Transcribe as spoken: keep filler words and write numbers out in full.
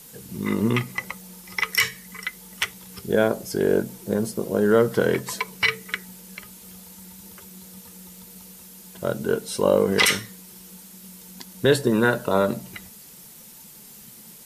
Mm-hmm. Yeah, see, it instantly rotates. I did it slow here. Missed him that time.